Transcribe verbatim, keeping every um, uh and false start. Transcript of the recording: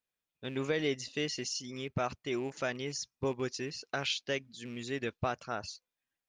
Un nouvel édifice est signé par Théophanis Bobotis, architecte du musée de Patras.